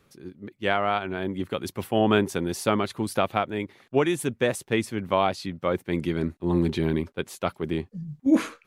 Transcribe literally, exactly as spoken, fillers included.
Yarra, and, and you've got this performance and there's so much cool stuff happening. What is the best piece of advice you've both been given along the journey that stuck with you? Oof.